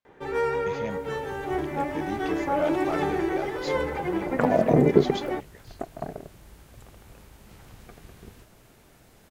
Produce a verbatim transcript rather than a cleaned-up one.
Ejemplo, le pedí que fuera al baile de graduación conmigo enfrente de sus amigas.